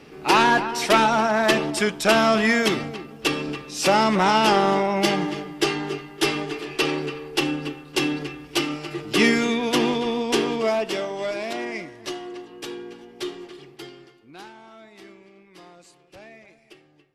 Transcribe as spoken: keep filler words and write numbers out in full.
I tried to tell you somehow you had your way. Now you must pay.